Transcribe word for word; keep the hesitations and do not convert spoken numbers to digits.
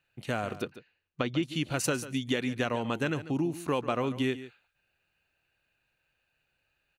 کرد و یکی پس از دیگری در آمدن حروف را برای